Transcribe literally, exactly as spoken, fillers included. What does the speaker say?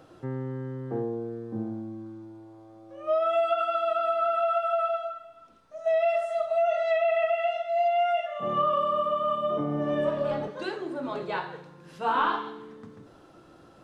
Il y a deux mouvements. Il y a va